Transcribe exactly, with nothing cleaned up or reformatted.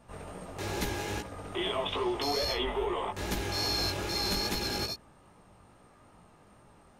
Il nostro U due è in volo.